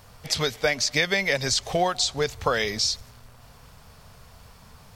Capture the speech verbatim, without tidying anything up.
with thanksgiving and his courts with praise.